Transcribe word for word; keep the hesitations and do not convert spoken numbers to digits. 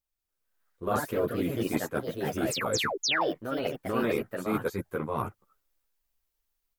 Laskeutui hikistä ja hiiskaisi. No niin, no niin, siitä sitten vaan.